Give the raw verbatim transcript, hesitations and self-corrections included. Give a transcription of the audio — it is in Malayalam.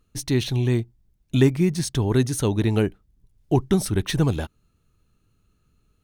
സ്റ്റേഷനിലെ ലഗേജ് സ്റ്റോറേജ് സൗകര്യങ്ങൾ ഒട്ടും സുരക്ഷിതമല്ല.